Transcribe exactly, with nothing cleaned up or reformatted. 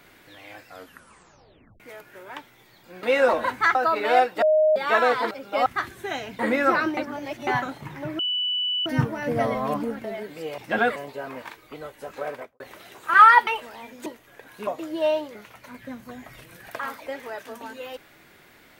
¿Quieres probar? Mido. Comer. Ya, ya lo he comido. Sí. Mido. Ya me pone aquí. No juega que le digo. Ya lo he llame y no se acuerda pues. Ah, bien. Bien. ¿A quién fue? A usted fue, pues. Bien.